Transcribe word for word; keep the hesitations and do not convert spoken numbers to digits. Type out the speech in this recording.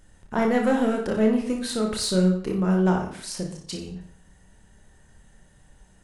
"I never heard of anything so absurd in my life," said the Dean.